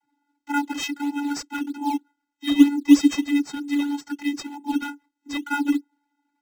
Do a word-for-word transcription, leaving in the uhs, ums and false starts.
тысяча девятьсот девяносто третьего года, декабрь.